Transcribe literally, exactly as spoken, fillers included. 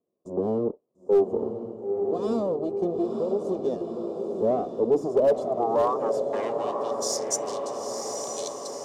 Small oval. Wow, we can do both again. Yeah, and this is actually the longest baby in sixteen.